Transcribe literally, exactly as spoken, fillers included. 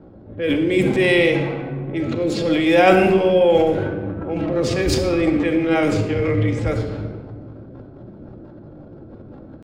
permite ir consolidando un proceso de internacionalización.